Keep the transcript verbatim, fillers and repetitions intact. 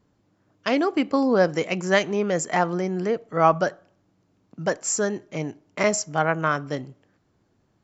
I know people who have the exact name as Evelyn Lip, Robert Ibbetson and S Varathan